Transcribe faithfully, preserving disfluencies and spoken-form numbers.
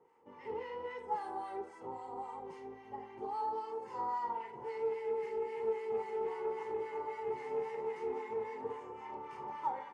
Here's our song that goes like this.